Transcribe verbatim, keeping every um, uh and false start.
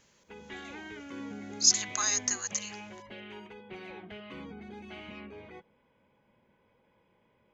Слепая ТВ три.